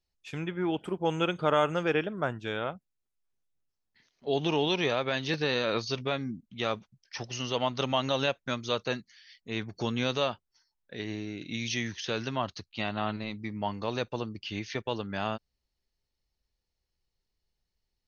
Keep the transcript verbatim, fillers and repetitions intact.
Şimdi bir oturup onların kararını verelim bence ya. Olur olur ya, bence de hazır ben ya çok uzun zamandır mangal yapmıyorum zaten. E, bu konuya da e, iyice yükseldim artık, yani hani bir mangal yapalım, bir keyif yapalım ya.